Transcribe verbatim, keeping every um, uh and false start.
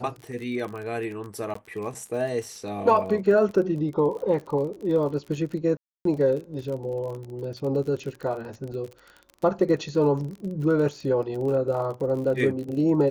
batteria magari non sarà più la stessa. No, più che altro ti dico, ecco, io le specifiche tecniche, diciamo, ne sono andato a cercare, nel senso, a parte che ci sono due versioni, una da quarantadue sì. millimetri